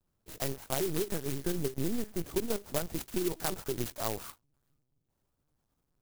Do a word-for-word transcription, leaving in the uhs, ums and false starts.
ein zwei Meter Riese mit mindestens hundertzwanzig Kilo Kampfgewicht auf.